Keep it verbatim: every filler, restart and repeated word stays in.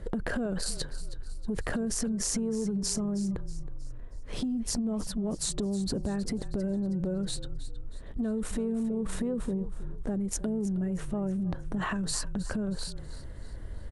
Accursed, with cursing sealed and signed, heeds not what storms about it burn and burst, no fear more fearful than its own may find the house accursed.